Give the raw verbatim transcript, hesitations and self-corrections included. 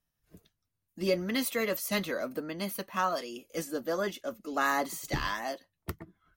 The administrative centre of the municipality is the village of Gladstad.